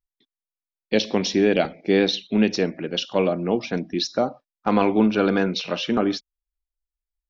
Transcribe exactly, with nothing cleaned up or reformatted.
Es considera que és un exemple d'escola noucentista amb alguns elements racionalistes.